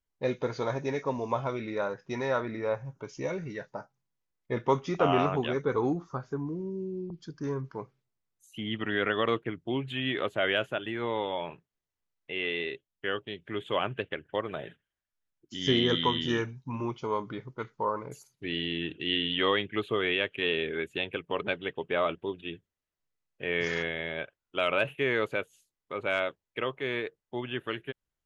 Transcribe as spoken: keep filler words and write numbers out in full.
El personaje tiene como más habilidades, tiene habilidades especiales y ya está. El P U B G también lo Ah, ya. jugué, pero uff, hace mucho tiempo. Sí, pero yo recuerdo que el P U B G, o sea, había salido, eh, creo que incluso antes que el Fortnite. Sí, el P U B G Y, es mucho más viejo que el Fortnite. sí, y yo incluso veía que decían que el Fortnite le copiaba al P U B G. Eh, la verdad es que, o sea, s- o sea, creo que P U B G fue el que